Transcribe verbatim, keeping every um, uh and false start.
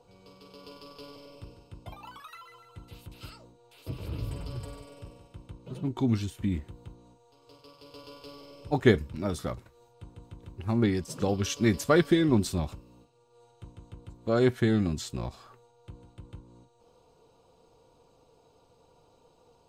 Das ist ein komisches Vieh. Okay, alles klar. Haben wir jetzt, glaube ich... Ne, zwei fehlen uns noch. Zwei fehlen uns noch.